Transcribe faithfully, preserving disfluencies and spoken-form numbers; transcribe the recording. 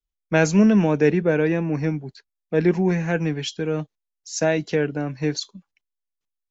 مضمون مادری برایم مهم بود ولی روح هر نوشته را سعی کردم حفظ کنم.